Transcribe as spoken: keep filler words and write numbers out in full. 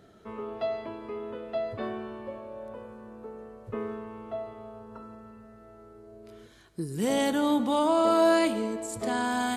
Little boy, it's time.